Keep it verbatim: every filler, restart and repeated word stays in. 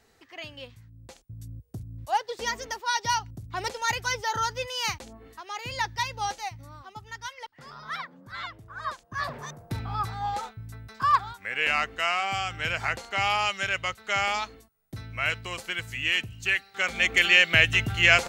करेंगे। ओए तुम यहाँ से दफा आ जाओ, हमें तुम्हारी कोई जरूरत ही नहीं है, हमारे लिए लक्का ही बहुत है। हम अपना काम मेरे आका, मेरे हक्का, मेरे बक्का, मैं तो सिर्फ ये चेक करने के लिए मैजिक किया था